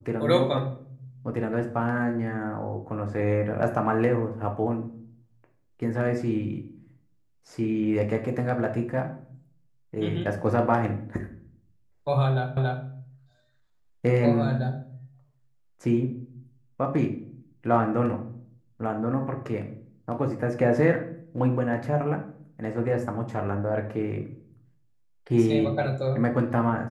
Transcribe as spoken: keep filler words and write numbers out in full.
tirando a Europa, Europa. o tirando a España, o conocer hasta más lejos, Japón. Quién sabe si, si de aquí a que tenga platica, eh, las Ujú. cosas bajen. Ojalá, ojalá, Em, ojalá. sí, papi, lo abandono. Lo abandono porque tengo cositas que hacer. Muy buena charla. En esos días estamos charlando a ver qué, Sí, qué, bacano qué me todo. cuenta más.